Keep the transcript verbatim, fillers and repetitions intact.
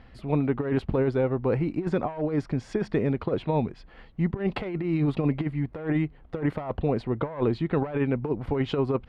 He's one of the greatest players ever, but he isn't always consistent in the clutch moments. You bring K D, who's going to give you thirty, thirty-five points regardless. You can write it in the book before he shows up